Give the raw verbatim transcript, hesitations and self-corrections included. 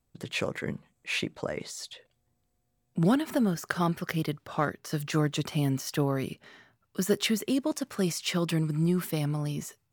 the children she placed. One of the most complicated parts of Georgia Tann's story was that she was able to place children with new families